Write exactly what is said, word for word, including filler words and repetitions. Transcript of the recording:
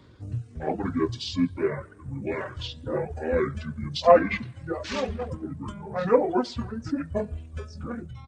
I'm going to get to sit back and relax while I do the installation. I, yeah, no, no. I know, we're swimming too. That's great.